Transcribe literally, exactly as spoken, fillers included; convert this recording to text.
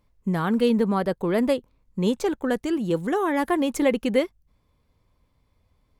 நான்கைந்து மாத குழந்தை நீச்சல் குளத்தில் எவ்ளோ அழகா நீச்சல் அடிக்குது.